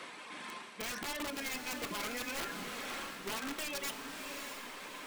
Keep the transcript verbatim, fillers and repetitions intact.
കേന്ദ്രമന്ത്രി എന്തെന്ന് പറഞ്ഞത് വണ്ടി